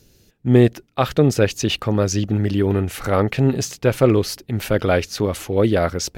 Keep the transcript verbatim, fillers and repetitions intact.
Mit achtundsechzig Komma sieben Millionen Franken ist der Verlust im Vergleich zur Vorjahresperiode